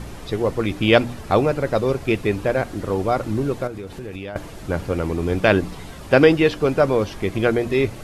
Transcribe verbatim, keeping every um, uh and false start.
Chegou a policía a un atracador que tentara roubar nun local de hostelería na zona monumental. Tamén lles contamos que finalmente